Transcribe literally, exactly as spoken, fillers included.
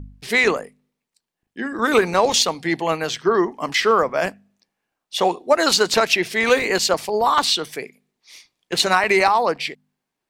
Philae. You really know some people in this group, I'm sure of it. So what is the touchy-feely? It's a philosophy. It's an ideology.